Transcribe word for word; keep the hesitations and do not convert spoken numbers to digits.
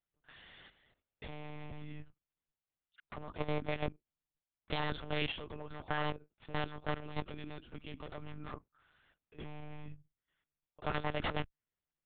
Eh, como que me, me han sobre eso, como que no juegan, se me han jugado muy dependiendo de su equipo también, ¿no? Eh, con el excelente